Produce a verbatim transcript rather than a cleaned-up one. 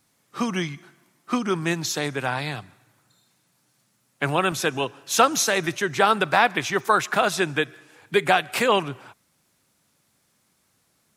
Who do you, who do men say that I am? And one of them said, well, some say that you're John the Baptist, your first cousin that, that got killed